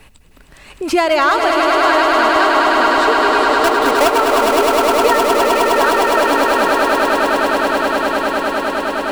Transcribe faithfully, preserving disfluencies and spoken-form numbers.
જ્યારે આ